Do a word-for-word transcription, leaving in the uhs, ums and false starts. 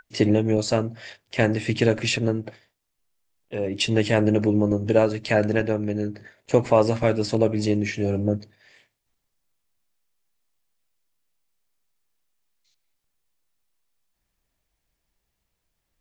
dinlemiyorsan kendi fikir akışının e, içinde kendini bulmanın, birazcık kendine dönmenin çok fazla faydası olabileceğini düşünüyorum ben.